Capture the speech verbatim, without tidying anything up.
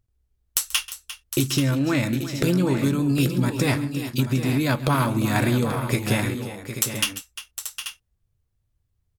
I ceng angwen, pinyo obedo ng'ic matek I digiri apar wi aryo keken.